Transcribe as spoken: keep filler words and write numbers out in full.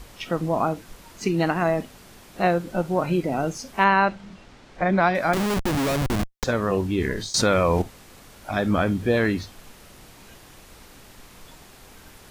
from what I've seen and heard of, of what he does. Um, and I, I lived in London for several years, so I'm I'm very